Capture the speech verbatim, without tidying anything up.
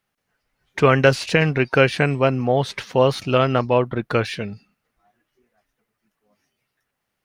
To understand recursion, one must first learn about recursion.